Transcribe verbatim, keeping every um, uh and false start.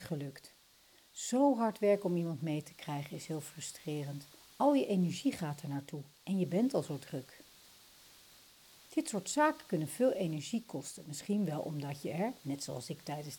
gelukt. Zo hard werken om iemand mee te krijgen is heel frustrerend. Al je energie gaat er naartoe en je bent al zo druk. Dit soort zaken kunnen veel energie kosten. Misschien wel omdat je er, net zoals ik tijdens